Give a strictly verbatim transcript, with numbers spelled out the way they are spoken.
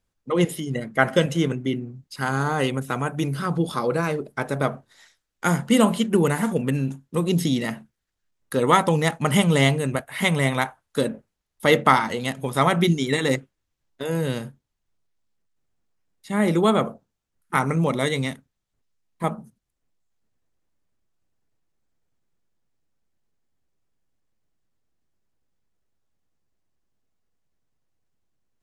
นกอินทรีเนี่ยการเคลื่อนที่มันบินใช่มันสามารถบินข้ามภูเขาได้อาจจะแบบอ่ะพี่ลองคิดดูนะถ้าผมเป็นนกอินทรีเนี่ยเกิดว่าตรงเนี้ยมันแห้งแล้งเกินไปแห้งแล้งละเกิดไฟป่าอย่างเงี้ยผมสามารถบินหนีได้เลยเออใช่หรือว่าแบบอาหารมันหมดแล้วอย่างเงี้ยครับ